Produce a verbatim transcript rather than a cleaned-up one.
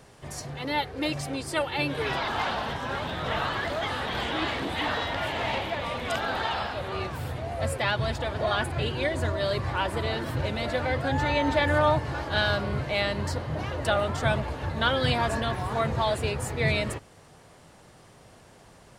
And that makes me so angry. We've established over the last eight years a really positive image of our country in general. Um, and Donald Trump not only has no foreign policy experience,